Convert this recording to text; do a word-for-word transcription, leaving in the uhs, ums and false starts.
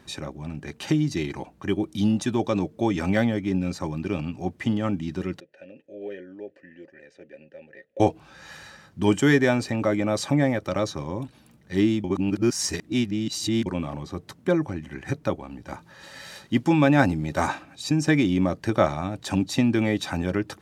이라고 하는데 케이제이로, 그리고 인지도가 높고 영향력이 있는 사원들은 오피니언 리더를 뜻하는 오엘로 분류를 해서 면담을 했고, 노조에 대한 생각이나 성향에 따라서 A, B, C, D, C로 나눠서 특별 관리를 했다고 합니다. 이뿐만이 아닙니다. 신세계 이마트가 정치인 등의 자녀를 특